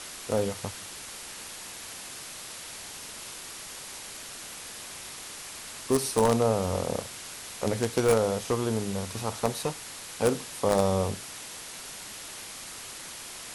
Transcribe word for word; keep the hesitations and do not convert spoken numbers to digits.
ايوه فاهم. بص هو انا انا كده كده شغلي من تسعة لخمسة. حلو. ف